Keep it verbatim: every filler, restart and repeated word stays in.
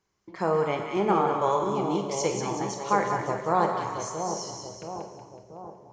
Code an inaudible, unique signal as part of their broadcasts.